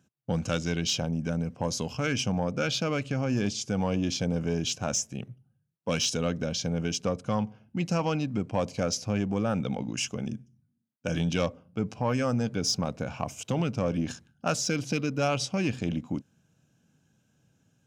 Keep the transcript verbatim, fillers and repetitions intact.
منتظر شنیدن پاسخهای شما در شبکه‌های اجتماعی شنوشت هستیم. با اشتراک در شنوشت دات کام می توانید به پادکست های بلند ما گوش کنید. در اینجا به پایان قسمت هفتم تاریخ از سلسله درس های خیلی کوتاه